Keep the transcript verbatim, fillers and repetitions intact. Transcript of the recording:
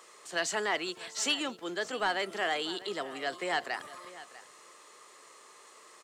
l'escenari sigui un punt de trobada entre la I i la U I del teatre.